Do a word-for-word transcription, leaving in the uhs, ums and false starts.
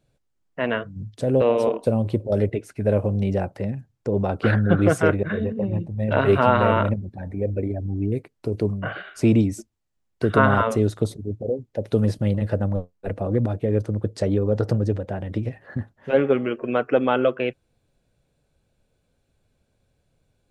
है ना। चलो, तो मैं सोच रहा हूँ कि पॉलिटिक्स की तरफ हम नहीं जाते हैं, तो बाकी हम मूवीज शेयर कर लेते हैं। मैं तुम्हें हाँ ब्रेकिंग बैड मैंने हाँ बता दिया, बढ़िया मूवी एक, तो तुम सीरीज, तो हाँ तुम आज से ही हाँ। उसको शुरू करो, तब तुम इस महीने खत्म कर पाओगे। बाकी अगर तुम्हें कुछ चाहिए होगा तो तुम मुझे बताना, ठीक है? बिल्कुल बिल्कुल, मतलब मान लो कहीं